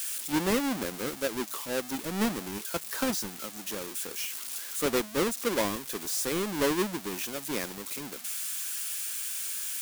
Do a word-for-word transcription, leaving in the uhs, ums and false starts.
You may remember that we called the anemone a cousin of the jellyfish, for they both belong to the same lowly division of the animal kingdom.